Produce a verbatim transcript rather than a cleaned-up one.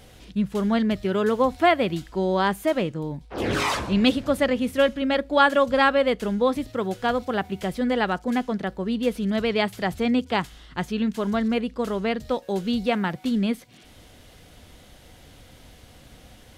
informó el meteorólogo Federico Acevedo. En México se registró el primer cuadro grave de trombosis provocado por la aplicación de la vacuna contra COVID diecinueve de AstraZeneca. Así lo informó el médico Roberto Ovilla Martínez,